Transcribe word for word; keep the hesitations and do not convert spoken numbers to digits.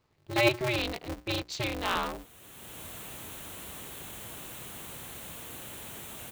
Lay green and B two now.